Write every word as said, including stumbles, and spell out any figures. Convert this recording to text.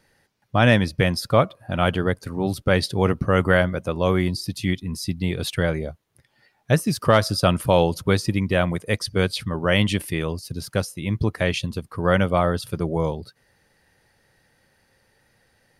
My name is Ben Scott, and I direct the Rules-Based Audit Program at the Lowy Institute in Sydney, Australia. As this crisis unfolds, we're sitting down with experts from a range of fields to discuss the implications of coronavirus for the world.